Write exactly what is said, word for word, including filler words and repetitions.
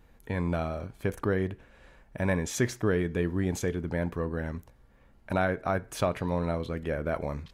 in uh, fifth grade. And then in sixth grade, they reinstated the band program. And I, I saw trombone and I was like, yeah, that one.